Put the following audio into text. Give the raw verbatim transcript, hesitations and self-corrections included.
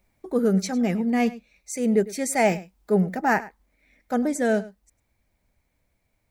của Hường trong ngày hôm nay xin được chia sẻ cùng các bạn. Còn bây giờ,